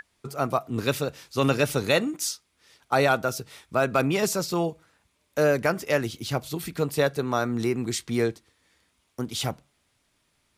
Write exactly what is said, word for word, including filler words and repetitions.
einfach ein Refer- so eine Referenz. Ah ja, das, weil bei mir ist das so, äh, ganz ehrlich, ich habe so viele Konzerte in meinem Leben gespielt und ich habe